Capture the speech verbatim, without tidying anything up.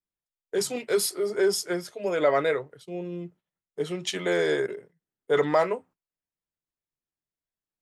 Es un es es es es como del habanero, es un es un chile hermano.